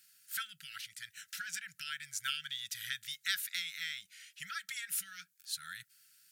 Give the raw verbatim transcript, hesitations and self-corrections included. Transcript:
Philip Washington, President Biden's nominee to head the F A A. He might be in for a, sorry,